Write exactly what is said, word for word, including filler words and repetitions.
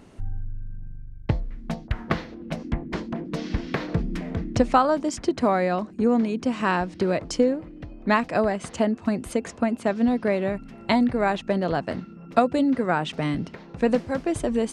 To follow this tutorial, you will need to have Duet two, Mac O S ten point six point seven or greater, and GarageBand eleven. Open GarageBand. For the purpose of this